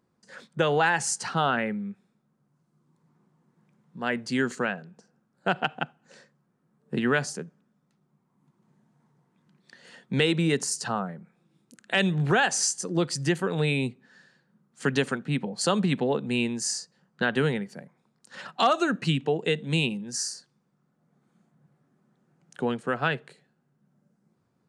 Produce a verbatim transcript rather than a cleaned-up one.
the last time, my dear friend, that you rested? Maybe it's time. And rest looks differently for different people. Some people, it means not doing anything. Other people, it means going for a hike,